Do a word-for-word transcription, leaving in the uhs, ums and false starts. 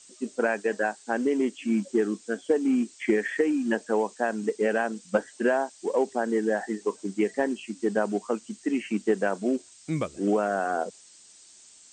پراگەداخانێکی تێروتەسەلی کێشەی نەتەوەکان لە ئێران بەسترا و ئەو پانێلە حیزبە کوردیەکانیشی تێدا بوو، خەڵکی تریشی تێدا بوو و